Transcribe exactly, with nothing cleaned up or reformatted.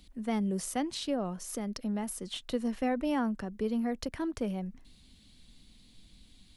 Then Lucentio sent a message to the fair Bianca bidding her to come to him.